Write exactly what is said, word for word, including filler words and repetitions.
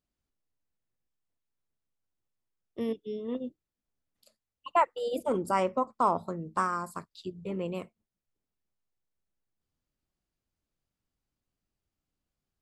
อืมแบบนี้สนใจพวกต่อขนตาสักคิ้วได้ไหมเนี่ย